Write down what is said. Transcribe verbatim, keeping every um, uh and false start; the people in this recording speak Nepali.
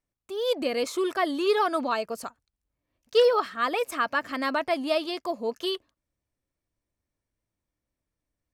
कति धेरै शुल्क लिइरहनु भएको छ? के यो हालै छापाखानाबाट ल्याइएको हो कि?